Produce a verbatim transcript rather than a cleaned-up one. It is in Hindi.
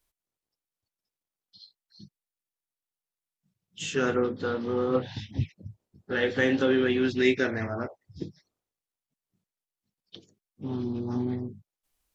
चलो तब लाइफ लाइन तो अभी मैं यूज नहीं करने वाला। हम्म,